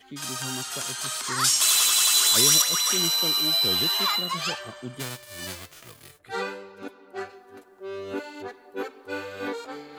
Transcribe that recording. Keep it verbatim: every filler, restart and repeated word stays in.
když ho dneska opustili. A jeho otci nastal úkol vypitlat ho a udělat z něho člověka.